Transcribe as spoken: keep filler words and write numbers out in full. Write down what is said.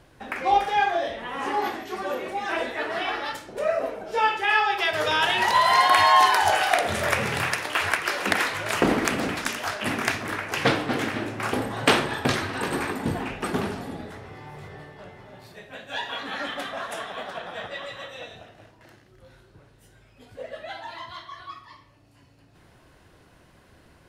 Go up there with it. Sean Cowling, everybody.